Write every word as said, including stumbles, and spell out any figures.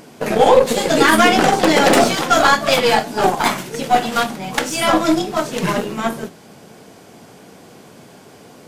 もうちょっと流れ星のようにシュッとなってるやつを絞りますね。こちらもにこ絞ります。